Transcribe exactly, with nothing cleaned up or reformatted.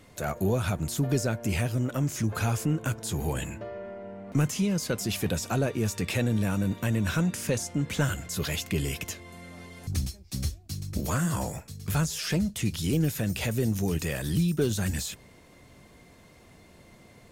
Daor haben zugesagt, die Herren am Flughafen abzuholen. Matthias hat sich für das allererste Kennenlernen einen handfesten Plan zurechtgelegt. Wow, was schenkt Hygienefan Kevin wohl der Liebe seines